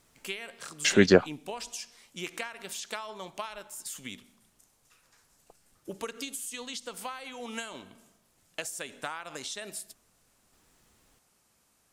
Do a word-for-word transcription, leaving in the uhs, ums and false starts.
quer reduzir impostos e a carga fiscal não para de subir. O Partido Socialista vai ou não aceitar, deixando-se de